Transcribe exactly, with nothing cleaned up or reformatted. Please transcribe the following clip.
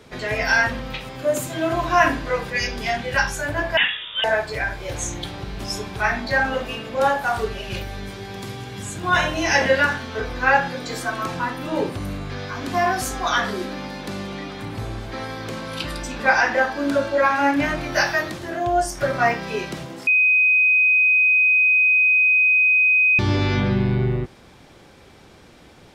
Kejayaan keseluruhan program yang dilaksanakan Raja Abias sepanjang lebih dua tahun ini. Semua ini adalah berkat kerjasama padu antara semua ahli. Jika ada pun kekurangannya, kita akan terus perbaiki.